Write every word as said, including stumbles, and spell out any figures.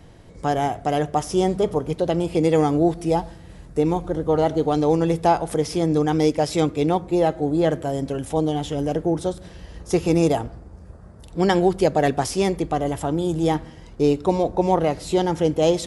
para, para los pacientes, porque esto también genera una angustia. Tenemos que recordar que cuando uno le está ofreciendo una medicación que no queda cubierta dentro del Fondo Nacional de Recursos, se genera una angustia para el paciente, para la familia, eh, cómo, cómo reaccionan frente a eso.